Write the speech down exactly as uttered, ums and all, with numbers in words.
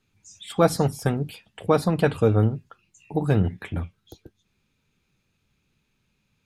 soixante-cinq trois cent quatre-vingts Orincles